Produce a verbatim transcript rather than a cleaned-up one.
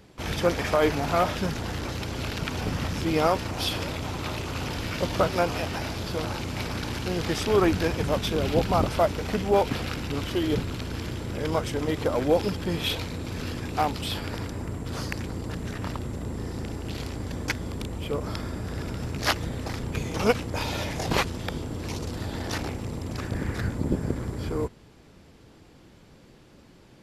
twenty-five and a half. Three amps. We're putting into it. So you can slow right down to virtually a walk. Matter of fact, I could walk. I'll show you how much we make it a walking pace. Amps. So so